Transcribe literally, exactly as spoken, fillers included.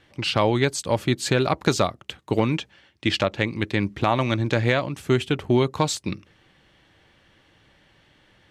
Schau jetzt offiziell abgesagt. Grund: Die Stadt hängt mit den Planungen hinterher und fürchtet hohe Kosten.